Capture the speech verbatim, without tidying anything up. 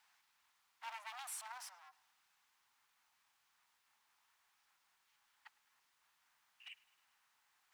Eres delicioso.